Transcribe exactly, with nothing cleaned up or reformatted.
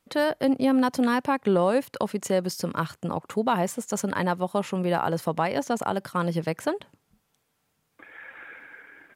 in ihrem Nationalpark läuft offiziell bis zum achten Oktober. Heißt das, dass in einer Woche schon wieder alles vorbei ist, dass alle Kraniche weg sind?